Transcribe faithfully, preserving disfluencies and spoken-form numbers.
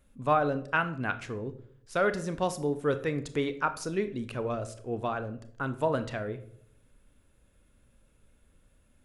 violent and natural, so it is impossible for a thing to be absolutely coerced or violent and voluntary.